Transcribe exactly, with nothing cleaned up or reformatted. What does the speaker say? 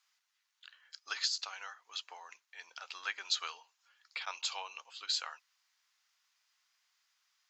Lichtsteiner was born in Adligenswil, Canton of Lucerne.